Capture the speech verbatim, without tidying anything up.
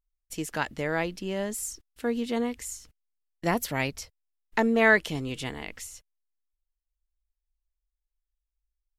He's got their ideas for eugenics. That's right. American eugenics.